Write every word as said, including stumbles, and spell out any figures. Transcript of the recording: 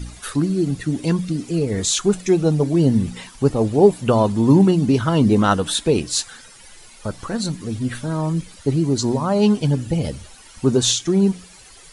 fleeing to empty air, swifter than the wind, with a wolf-dog looming behind him out of space. But presently he found that he was lying in a bed with a stream